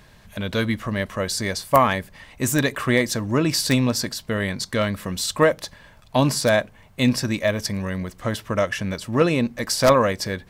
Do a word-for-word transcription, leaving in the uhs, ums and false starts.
in Adobe Premiere Pro C S five is that it creates a really seamless experience going from script on set into the editing room with post-production that's really accelerated